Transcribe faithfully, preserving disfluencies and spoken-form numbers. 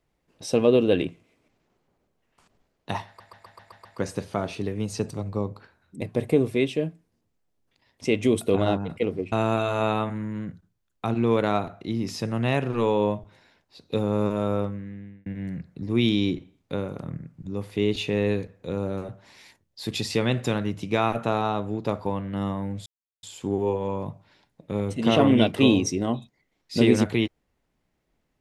Salvador Dalì. Eh, questo è facile, Vincent Van Gogh. E perché lo fece? Sì, è giusto, ma Ah, perché lo fece? ehm, allora, i- se non erro, s- ehm, lui ehm, lo fece eh, successivamente a una litigata avuta con un suo eh, Sì, caro diciamo una amico. crisi, no? Una Sì, crisi. una crisi.